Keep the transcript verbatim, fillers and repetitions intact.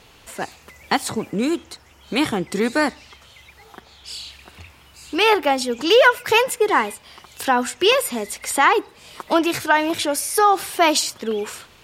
Es kommt nichts. Wir können drüber. Wir gehen schon gleich auf die Kindsgereise. Frau Spiess hat es gesagt. Und ich freue mich schon so fest drauf.